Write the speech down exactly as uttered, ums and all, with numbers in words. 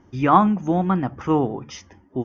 Young woman approached,